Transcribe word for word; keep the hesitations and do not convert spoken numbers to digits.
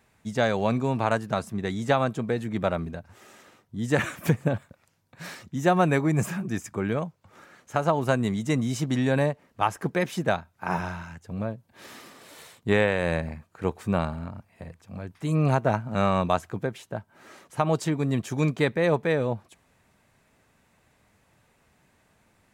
이자요. 원금은 바라지도 않습니다. 이자만 좀 빼주기 바랍니다. 이자 빼 이자만 내고 있는 사람도 있을걸요? 사사오사님, 이젠 이십일 년에 마스크 뺍시다. 아, 정말. 예, 그렇구나. 예, 정말 띵하다. 어, 마스크 뺍시다. 삼오칠구 님, 죽은 깨 빼요, 빼요.